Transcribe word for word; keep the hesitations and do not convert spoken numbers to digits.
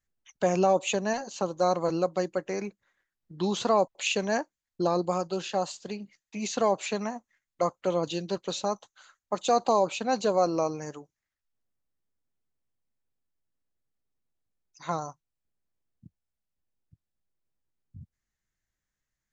पहला ऑप्शन है सरदार वल्लभ भाई पटेल। दूसरा ऑप्शन है लाल बहादुर शास्त्री। तीसरा ऑप्शन है डॉक्टर राजेंद्र प्रसाद। और चौथा ऑप्शन है जवाहरलाल नेहरू। हाँ।